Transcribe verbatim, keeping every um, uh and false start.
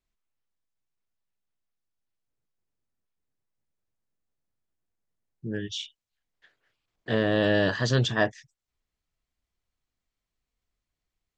ماشي. آه حسن شحاتة.